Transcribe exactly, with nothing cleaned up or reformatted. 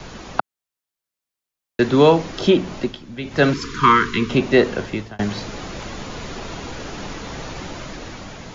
The duo keyed the victim's car and kicked it a few times.